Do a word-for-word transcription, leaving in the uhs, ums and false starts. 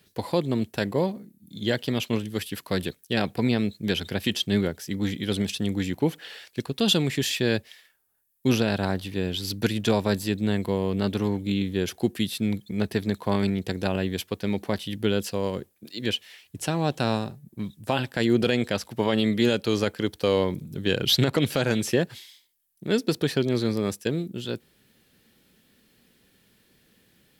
pochodną tego, jakie masz możliwości w kodzie. Ja pomijam, wiesz, graficzny U X i, guzi, i rozmieszczenie guzików, tylko to, że musisz się użerać, wiesz, zbridżować z jednego na drugi, wiesz, kupić natywny coin i tak dalej, wiesz, potem opłacić byle co i wiesz, i cała ta walka i udręka z kupowaniem biletu za krypto, wiesz, na konferencję jest bezpośrednio związana z tym, że